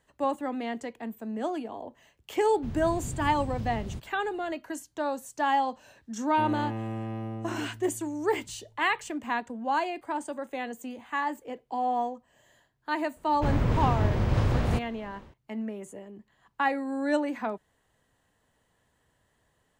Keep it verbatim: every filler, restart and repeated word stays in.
both romantic and familial, Kill Bill-style revenge, Count of Monte Cristo-style drama. Ugh, this rich, action-packed Y A crossover fantasy has it all. I have fallen hard for Vanya and Mason. I really hope